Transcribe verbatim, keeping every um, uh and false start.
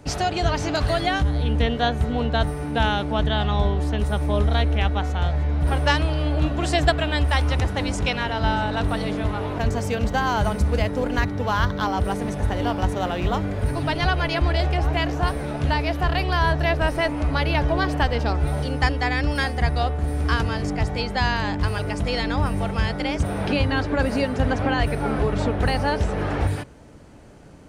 Història de la seva colla. Intent desmuntat de quatre de nou sense folre, què ha passat? Per tant, un procés d'aprenentatge que està visquent ara la, la colla jove. Sensacions de doncs, poder tornar a actuar a la plaça més castellera, a la plaça de la Vila. Acompanya la Maria Morell, que és terça d'aquesta regla del tres de set. Maria, com ha estat això? Intentaran un altre cop amb, els castells de, amb el castell de nou en forma de tres. Quines previsions hem d'esperar d'aquest concurs? Sorpreses?